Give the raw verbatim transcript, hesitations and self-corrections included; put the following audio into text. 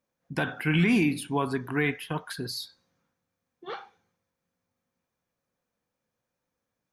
That release was a great success.